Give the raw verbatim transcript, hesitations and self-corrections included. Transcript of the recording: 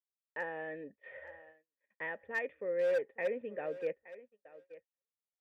and I applied for it. I don't think I'll get. I don't think I'll get.